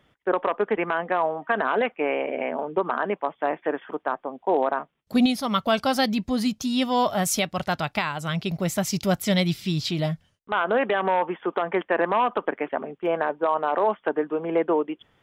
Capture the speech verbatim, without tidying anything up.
spero proprio che rimanga un canale che un domani possa essere sfruttato ancora. Quindi insomma qualcosa di positivo eh, si è portato a casa anche in questa situazione difficile. Ma noi abbiamo vissuto anche il terremoto perché siamo in piena zona rossa del duemiladodici